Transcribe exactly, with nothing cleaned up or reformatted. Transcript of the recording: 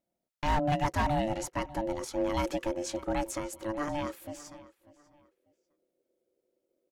È obbligatorio il rispetto della segnaletica di sicurezza stradale affissa.